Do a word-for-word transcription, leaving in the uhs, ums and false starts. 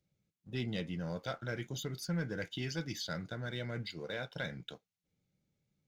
Degna di nota la ricostruzione della chiesa di Santa Maria Maggiore a Trento.